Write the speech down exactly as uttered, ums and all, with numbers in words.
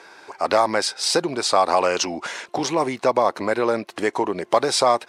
Adámes sedmdesát haléřů, kuřlavý tabák Medelent dvě koruny padesát,